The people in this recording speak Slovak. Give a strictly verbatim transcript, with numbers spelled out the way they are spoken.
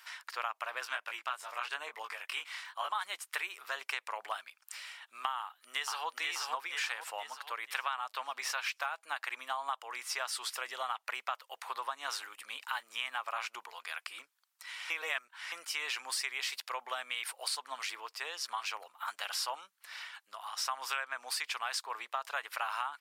ktorá prevezme prípad zavraždenej blogerky, ale má hneď tri veľké problémy. Má nezhody s novým šéfom, ktorý trvá na tom, aby sa štátna kriminálna polícia sústredila na prípad obchodovania s ľuďmi a nie na vraždu blogerky. William tiež musí riešiť problémy v osobnom živote s manželom Andersom. No a samozrejme musí čo najskôr vypátrať vraha,